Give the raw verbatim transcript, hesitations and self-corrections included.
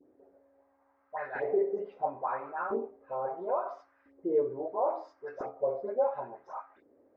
Er leitet sich vom Beinamen Hagios Theologos des Apostel Johannes ab.